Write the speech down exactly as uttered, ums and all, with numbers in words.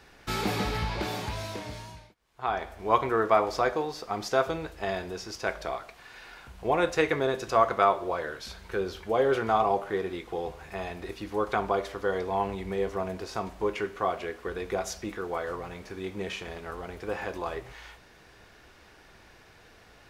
Hi, welcome to Revival Cycles. I'm Stefan and this is Tech Talk. I wanted to take a minute to talk about wires, because wires are not all created equal, and if you've worked on bikes for very long, you may have run into some butchered project where they've got speaker wire running to the ignition or running to the headlight.